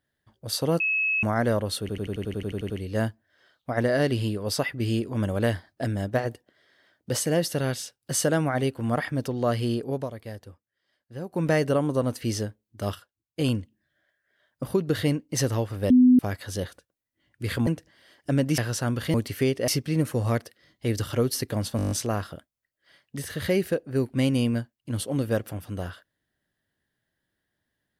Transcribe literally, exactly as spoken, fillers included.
والصلاة على رسول الله وعلى آله وصحبه ومن والاه، أما بعد. Beste luisteraars, assalamu alaikum wa rahmatullahi wa barakatuh. Welkom bij de Ramadan-adviezen, dag één. Een goed begin is het halve werk, vaak gezegd. Wie gemeend en met die ergens aan begint, motiveert en discipline volhardt, heeft de grootste kans van slagen. Dit gegeven wil ik meenemen in ons onderwerp van vandaag.